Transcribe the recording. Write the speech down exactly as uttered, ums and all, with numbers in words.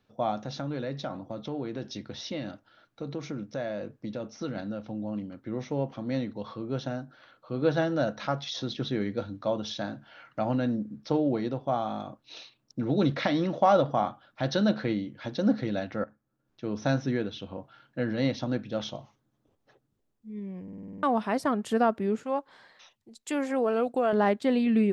话，它相对来讲的话，周围的几个县啊，都都是在比较自然的风光里面。比如说旁边有个和歌山，和歌山呢，它其实就是有一个很高的山，然后呢，你周围的话，如果你看樱花的话，还真的可以，还真的可以来这儿，就三四月的时候，那人也相对比较少。嗯，那我还想知道，比如说，就是我如果来这里旅